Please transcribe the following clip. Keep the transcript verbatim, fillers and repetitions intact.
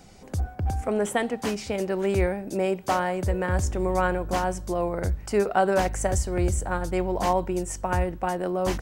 From the centerpiece chandelier made by the master Murano glassblower to other accessories, uh, they will all be inspired by the logo.